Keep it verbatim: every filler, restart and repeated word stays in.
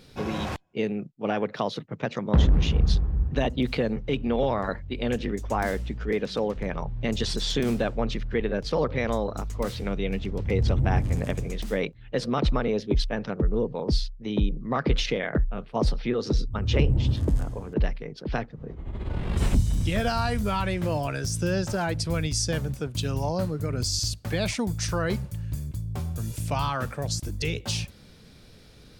believe in what I would call sort of perpetual motion machines, that you can ignore the energy required to create a solar panel and just assume that once you've created that solar panel, of course, you know, the energy will pay itself back and everything is great. As much money as we've spent on renewables, the market share of fossil fuels is unchanged uh, over the decades, effectively. G'day, Money Miners. Thursday, twenty-seventh of July, and we've got a special treat from far across the ditch.